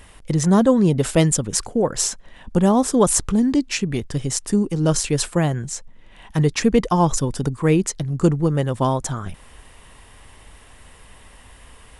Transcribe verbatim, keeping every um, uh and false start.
It is not only a defense of his course, but also a splendid tribute to his two illustrious friends, and a tribute also to the great and good women of all time.